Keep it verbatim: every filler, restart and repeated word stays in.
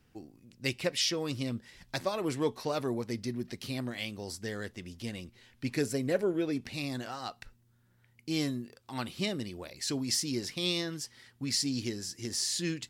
they kept showing him. I thought it was real clever what they did with the camera angles there at the beginning, because they never really pan up in on him anyway. So we see his hands, we see his his suit,